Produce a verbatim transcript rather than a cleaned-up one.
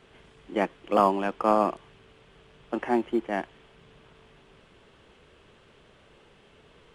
อยากลองแล้วก็ค่อนข้างที่จะ